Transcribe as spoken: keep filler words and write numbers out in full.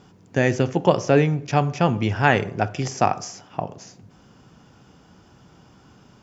there is a food court selling Cham Cham behind Lakeisha's house